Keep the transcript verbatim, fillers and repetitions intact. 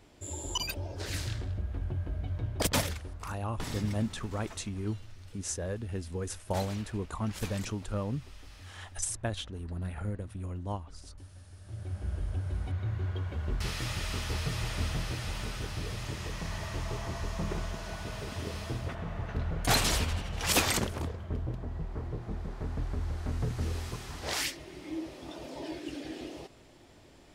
I often meant to write to you, he said, his voice falling to a confidential tone, especially when I heard of your loss.